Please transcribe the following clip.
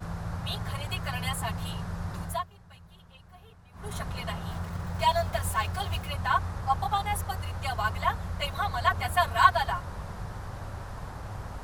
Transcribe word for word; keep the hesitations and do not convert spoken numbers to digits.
मी खरेदी करण्यासाठी दुचाकींपैकी एकही निवडू शकले नाही. त्यानंतर सायकल विक्रेता अपमानास्पदरित्या वागला तेव्हा मला त्याचा राग आला.